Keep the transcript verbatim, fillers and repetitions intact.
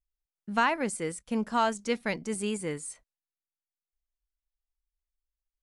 Viruses can cause different diseases.